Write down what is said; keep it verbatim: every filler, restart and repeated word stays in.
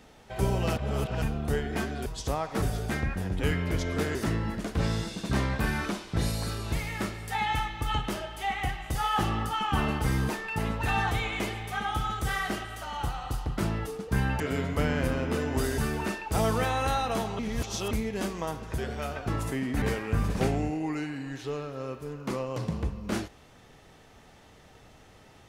Pull out those crazy stockings and take this crazy. In my feeling police have been robbed.